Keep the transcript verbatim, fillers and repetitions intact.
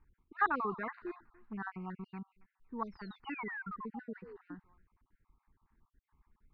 "No, Darcy," went on a young man, who once had stayed into the jewelry store.